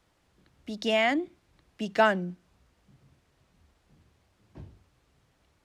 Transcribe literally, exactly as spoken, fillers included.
began, begun.